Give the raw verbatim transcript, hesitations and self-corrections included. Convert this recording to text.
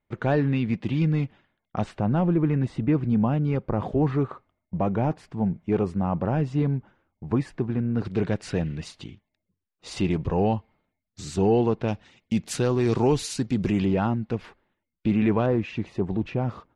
Зеркальные витрины останавливали на себе внимание прохожих богатством и разнообразием выставленных драгоценностей. Серебро, золото и целые россыпи бриллиантов, переливающихся в лучах